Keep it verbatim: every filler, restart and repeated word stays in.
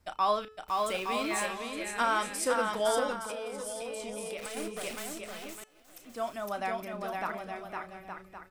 all of all savings. All yeah. savings. Um, so the goal, um, so the goal is to get my get my. I don't know whether I'm going to go back, back, back, back, back, back.